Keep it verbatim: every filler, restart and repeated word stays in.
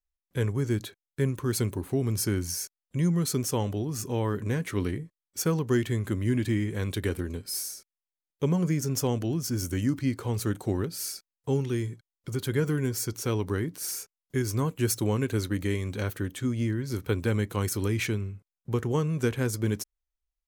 and with it, in-person performances, numerous ensembles are naturally celebrating community and togetherness. Among these ensembles is the U P Concert Chorus, only the togetherness it celebrates is not just one it has regained after two years of pandemic isolation, but one that has been its